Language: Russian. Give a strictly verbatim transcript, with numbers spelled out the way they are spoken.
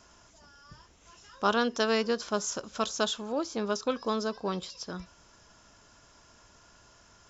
по рен тв идет форсаж восемь во сколько он закончится